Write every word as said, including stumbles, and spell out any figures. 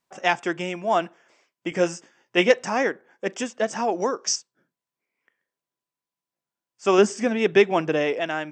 after game one because they get tired. It just that's how it works. So this is going to be a big one today, and I'm